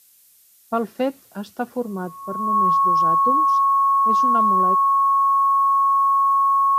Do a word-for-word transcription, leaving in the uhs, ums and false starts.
Pel fet estar format per només dos àtoms, és una molècula